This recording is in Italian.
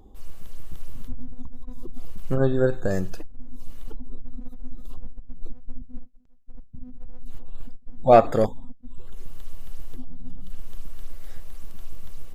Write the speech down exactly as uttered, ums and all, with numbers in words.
Non è divertente. quattro.